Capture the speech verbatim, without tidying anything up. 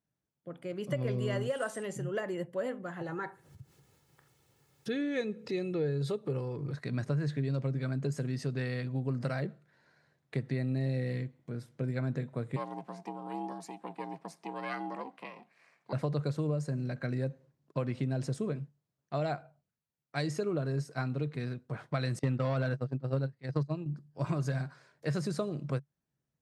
Porque viste que el día a día lo hace en el celular y después vas a la Mac. Sí, entiendo eso, pero es que me estás describiendo prácticamente el servicio de Google Drive, que tiene pues prácticamente cualquier dispositivo Windows y cualquier dispositivo de Android, que las fotos que subas en la calidad original se suben. Ahora, hay celulares Android que pues valen cien dólares, doscientos dólares, que esos son, o sea, esos sí son pues